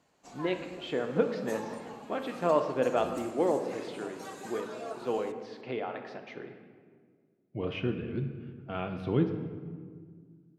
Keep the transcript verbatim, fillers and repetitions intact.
Nick Sherem-Hooksmith, why don't you tell us a bit about the world's history with Zoid's chaotic century? Well, sure, David. Uh, Zoid